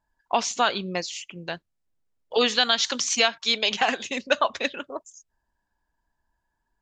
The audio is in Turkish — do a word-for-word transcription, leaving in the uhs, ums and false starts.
Asla inmez üstünden. O yüzden aşkım siyah giyime geldiğinde haberin olsun.